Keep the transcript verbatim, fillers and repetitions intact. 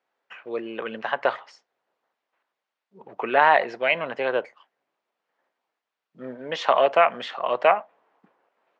وال... والامتحانات تخلص، وكلها اسبوعين والنتيجة تطلع. م- مش هقاطع مش هقاطع